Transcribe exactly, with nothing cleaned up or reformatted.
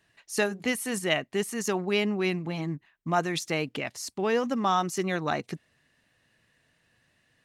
So this is it. This is a win-win-win Mother's Day gift. Spoil the moms in your life.